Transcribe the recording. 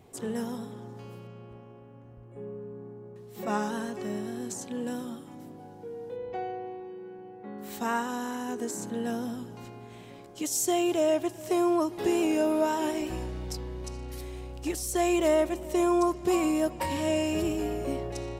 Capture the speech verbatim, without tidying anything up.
love, Father's love, Father's love. You said everything will be alright. You said everything will be okay.